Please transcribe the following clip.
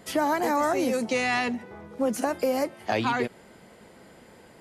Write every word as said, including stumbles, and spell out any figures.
Sean, how are you? Good to see you again. What's up, Ed? How you doing?